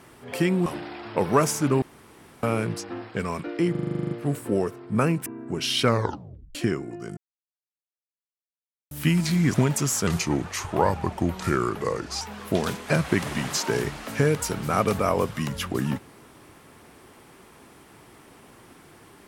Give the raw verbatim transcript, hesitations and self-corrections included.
King was arrested over times, and on April fourth, nineteen was shot, killed. In Fiji is quintessential tropical paradise. For an epic beach day, head to Nada Dala Beach, where you